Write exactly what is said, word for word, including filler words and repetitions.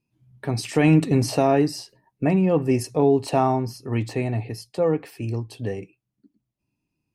Constrained in size, many of these old towns retain a historic feel today.